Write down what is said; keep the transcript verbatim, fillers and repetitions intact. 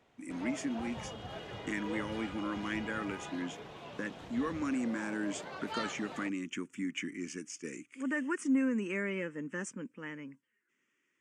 in recent weeks, and we always want to remind our listeners that your money matters because your financial future is at stake. Well, Doug, what's new in the area of investment planning?